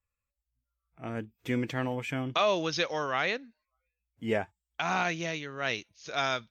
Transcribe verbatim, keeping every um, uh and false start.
uh, Doom Eternal was shown. Oh, was it Orion? Yeah. Ah, yeah, you're right. Uh,